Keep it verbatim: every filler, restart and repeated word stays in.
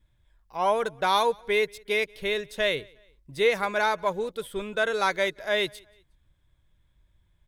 आओर दाँव पैञ्चके खेल छै, जे हमरा बहुत सुन्दर लागैत अछि।